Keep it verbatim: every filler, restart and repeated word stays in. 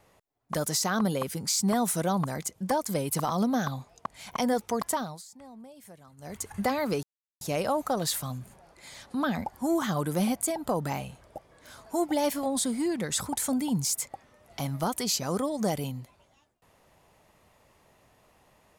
Dat de samenleving snel verandert, dat weten we allemaal. En dat Portaal snel mee verandert, daar weet jij ook alles van. Maar hoe houden we het tempo bij? Hoe blijven we onze huurders goed van dienst? En wat is jouw rol daarin?